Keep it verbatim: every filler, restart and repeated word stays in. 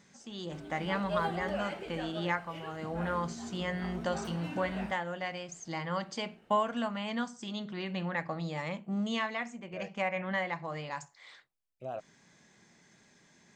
Sí, estaríamos hablando, te diría como de unos ciento cincuenta dólares la noche, por lo menos sin incluir ninguna comida, ¿eh? Ni hablar si te querés quedar en una de las bodegas. Claro.